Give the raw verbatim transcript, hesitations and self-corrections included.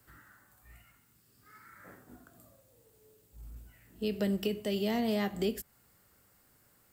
ये बनके तैयार है, आप देख